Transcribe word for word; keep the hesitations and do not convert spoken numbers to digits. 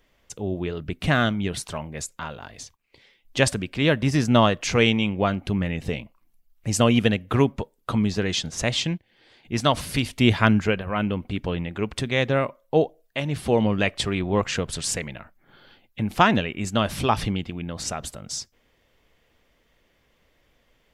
who will become your strongest allies. Just to be clear, this is not a training one-to-many thing. It's not even a group commiseration session. It's not fifty, one hundred random people in a group together, or any form of lecture, workshops, or seminar. And finally, it's not a fluffy meeting with no substance.